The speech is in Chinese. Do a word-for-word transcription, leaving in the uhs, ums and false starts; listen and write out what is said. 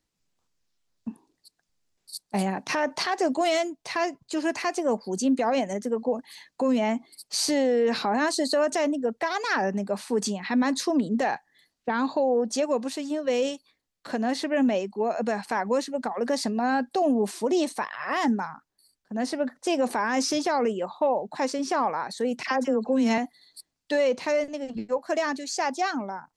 哎呀，他他这个公园，他就说他这个虎鲸表演的这个公公园是好像是说在那个戛纳的那个附近，还蛮出名的。然后结果不是因为可能是不是美国呃不法国是不是搞了个什么动物福利法案嘛？可能是不是这个法案生效了以后快生效了，所以他这个公园对他的那个游客量就下降了。